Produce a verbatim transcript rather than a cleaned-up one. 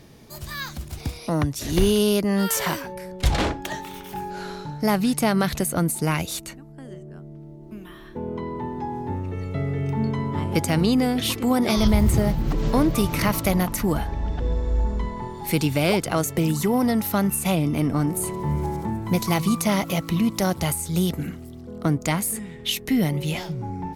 Und jeden Tag. Lavita macht es uns leicht. Vitamine, Spurenelemente und die Kraft der Natur. Für die Welt aus Billionen von Zellen in uns. Mit Lavita erblüht dort das Leben. Und das spüren wir.